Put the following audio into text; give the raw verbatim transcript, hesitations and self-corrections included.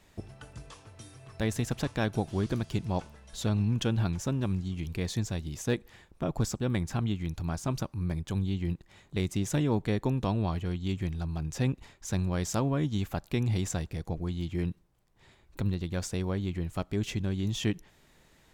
第四十七屆國會今日揭幕，上午進行新任議員嘅宣誓儀式，包括十一名參議員同埋三十五名眾議員。嚟自西澳嘅工黨華裔議員林文清成為首位以佛經起誓嘅國會議員。今日亦有四位議員發表處女演說。